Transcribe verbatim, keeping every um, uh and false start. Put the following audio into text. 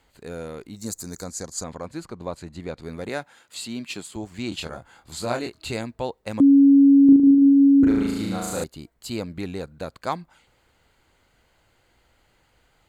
Единственный концерт в Сан-Франциско двадцать девятого января в семь часов вечера в зале Temple эм эл эм. Приобрети на сайте тембилет точка ком